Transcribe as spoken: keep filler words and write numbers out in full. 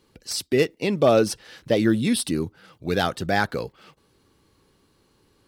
spit and buzz that you're used to without tobacco.